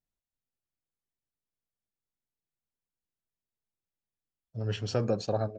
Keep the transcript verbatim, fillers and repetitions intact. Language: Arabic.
انا مش مصدق بصراحه.